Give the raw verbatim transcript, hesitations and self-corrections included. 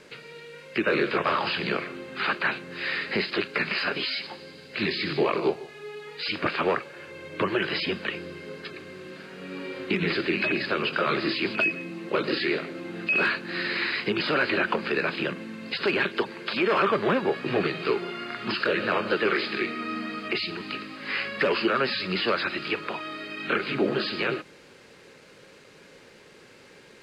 ¿Qué tal el trabajo, señor? Fatal. Estoy cansadísimo. ¿Le sirvo algo? Sí, por favor. Pónmelo de siempre. En el satelital están los canales de siempre. ¿Cuál desea? Ah, emisoras de la Confederación. Estoy harto. Quiero algo nuevo. Un momento. Buscar en la banda terrestre. Es inútil. Clausuraron esas emisoras hace tiempo. Recibo una señal.